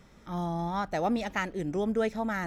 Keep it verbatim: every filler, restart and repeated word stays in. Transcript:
อ๋อแต่ว่ามีอาการอื่นร่วมด้วยเข้ามา